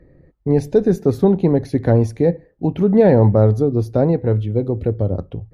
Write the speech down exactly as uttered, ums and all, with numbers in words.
Niestety stosunki meksykańskie utrudniają bardzo dostanie prawdziwego preparatu